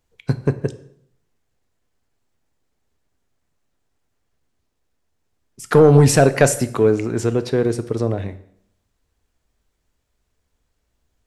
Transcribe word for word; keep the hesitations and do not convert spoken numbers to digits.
Es como muy sarcástico, es- eso es lo chévere de ese personaje.